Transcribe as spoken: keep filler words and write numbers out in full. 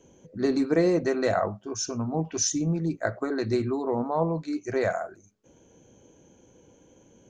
Le livree delle auto sono molto simili a quelle dei loro omologhi reali.